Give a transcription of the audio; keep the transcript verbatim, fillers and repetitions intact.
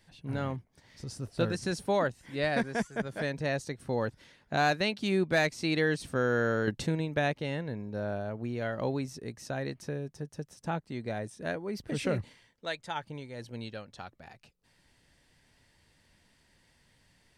No. Right. So, this so this is fourth. Yeah, this is the fantastic fourth. Uh, thank you, Backseaters, for tuning back in, and uh, we are always excited to to, to, to talk to you guys. Uh, we especially sure. like talking to you guys when you don't talk back.